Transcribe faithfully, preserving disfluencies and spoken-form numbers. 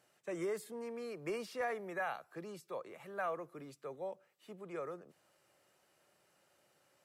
자, 예수님이 메시아입니다. 그리스도, 헬라어로 그리스도고 히브리어로는